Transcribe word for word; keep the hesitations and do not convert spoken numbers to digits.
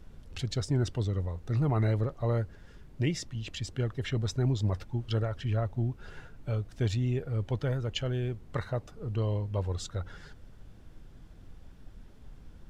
předčasně nespozoroval. Tenhle manévr ale nejspíš přispěl ke všeobecnému zmatku v řadách křižáků, kteří poté začali prchat do Bavorska.